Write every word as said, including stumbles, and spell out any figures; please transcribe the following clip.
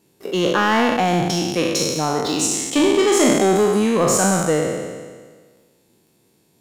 A I and deepfake technologies. Can you give us an overview of some of the